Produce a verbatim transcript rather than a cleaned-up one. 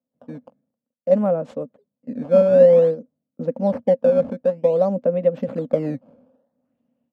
אין מה לעשות. זה, זה כמו ספורטאי הכי טוב בעולם, הוא תמיד ימשיך להתאמן.